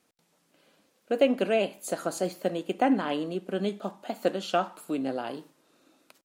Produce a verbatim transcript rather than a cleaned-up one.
Roedd e'n grêt achos aethon ni gyda nain i brynu popeth yn y siop fwy neu lai.